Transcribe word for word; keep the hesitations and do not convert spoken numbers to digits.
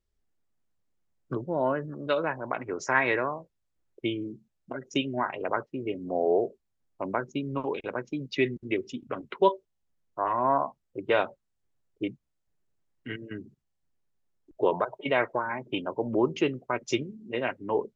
Đúng rồi, rõ ràng là bạn hiểu sai rồi đó. Thì bác sĩ ngoại là bác sĩ về mổ, còn bác sĩ nội là bác sĩ chuyên điều trị bằng thuốc. Đó, được chưa? Thì ừ, của bác sĩ đa khoa ấy, thì nó có bốn chuyên khoa chính, đấy là nội